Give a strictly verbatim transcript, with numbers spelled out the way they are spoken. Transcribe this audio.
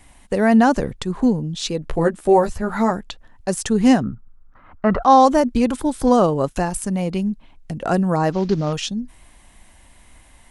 there another to whom she had poured forth her heart as to him, and all that beautiful flow of fascinating and unrivaled emotion?